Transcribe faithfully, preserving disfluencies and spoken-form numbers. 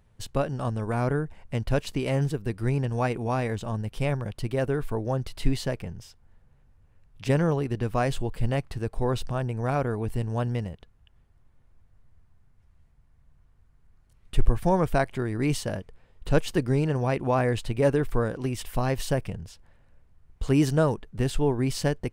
this button on the router and touch the ends of the green and white wires on the camera together for one to two seconds. Generally, the device will connect to the corresponding router within one minute. To perform a factory reset, touch the green and white wires together for at least five seconds. Please note, this will reset the